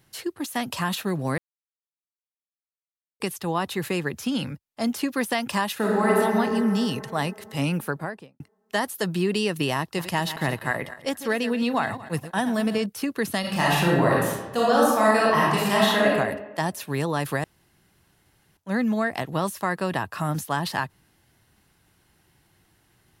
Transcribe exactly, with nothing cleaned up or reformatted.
two percent cash reward gets to watch your favorite team, and two percent cash rewards on what you need, like paying for parking. That's the beauty of the Active Cash credit card. It's ready when you are with unlimited two percent cash rewards. The Wells Fargo Active Cash credit card. That's real life red. Learn more at wellsfargo.com slash active.